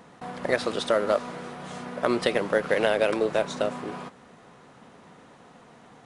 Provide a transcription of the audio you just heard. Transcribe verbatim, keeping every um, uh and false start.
I guess I'll just start it up. I'm taking a break right now. I gotta move that stuff. And